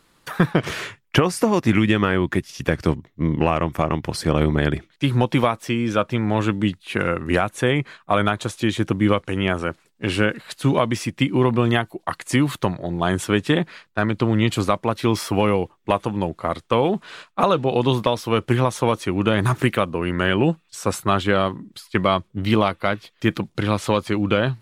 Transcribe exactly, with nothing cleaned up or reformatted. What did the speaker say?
Čo z toho tí ľudia majú, keď ti takto lárom fárom posielajú maily? Tých motivácií za tým môže byť viacej, ale najčastejšie to býva peniaze. Že chcú, aby si ty urobil nejakú akciu v tom online svete, dajme tomu niečo zaplatil svojou platobnou kartou, alebo odozdal svoje prihlasovacie údaje napríklad do e-mailu, sa snažia z teba vylákať tieto prihlasovacie údaje,